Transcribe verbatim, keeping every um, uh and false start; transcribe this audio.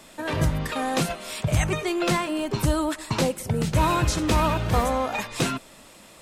Cause everything that you do makes me want you more.